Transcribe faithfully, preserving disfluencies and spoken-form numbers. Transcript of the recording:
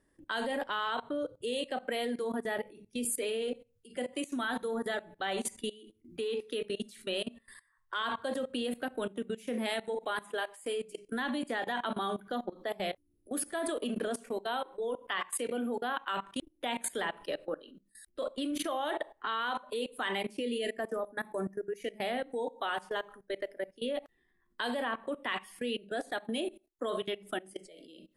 अगर आप एक अप्रैल दो हज़ार इक्कीस से इकतीस मार्च दो हज़ार बाईस की डेट के बीच में आपका जो पीएफ का कंट्रीब्यूशन है वो पांच लाख से जितना भी ज्यादा अमाउंट का होता है, उसका जो इंटरेस्ट होगा वो टैक्सेबल होगा आपकी टैक्स स्लैब के अकॉर्डिंग। तो इन शॉर्ट आप एक फाइनेंशियल ईयर का जो अपना कंट्रीब्यूशन है वो पांच लाख रुपए तक रखिए, अगर आपको टैक्स फ्री इंटरेस्ट अपने प्रोविडेंट फंड से चाहिए।